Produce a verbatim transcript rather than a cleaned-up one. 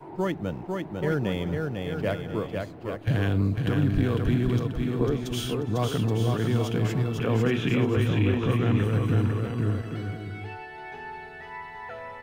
Reutman, Reutman, air name, air name, Jack Brooks, Jack Brooks. And W P O P was the first rock and roll radio station. Del Racy was the program director.